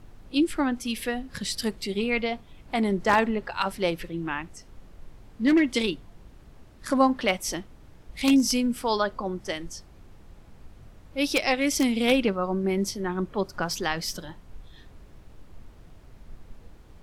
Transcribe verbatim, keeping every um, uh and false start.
informatieve, gestructureerde en een duidelijke aflevering maakt. Nummer drie. Gewoon kletsen. Geen zinvolle content. Weet je, er is een reden waarom mensen naar een podcast luisteren.